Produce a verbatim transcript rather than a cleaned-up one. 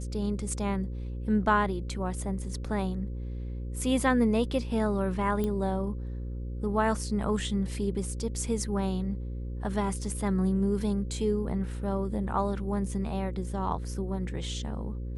deign to stand embodied to our senses plain, sees on the naked hill or valley low, the whilst in ocean Phoebus dips his wane, a vast assembly moving to and fro, then all at once in air dissolves the wondrous show.